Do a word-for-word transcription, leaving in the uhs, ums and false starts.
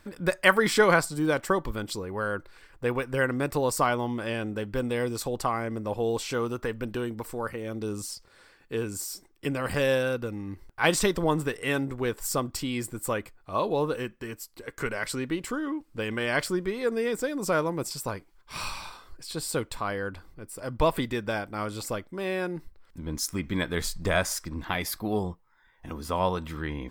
the, every show has to do that trope eventually, where they went they're in a mental asylum and they've been there this whole time, and the whole show that they've been doing beforehand is is in their head. And I just hate the ones that end with some tease that's like, oh well, it it's it could actually be true. They may actually be in the insane asylum. It's just like, it's just so tired. It's uh, Buffy did that, and I was just like, man. They've been sleeping at their desk in high school, and it was all a dream.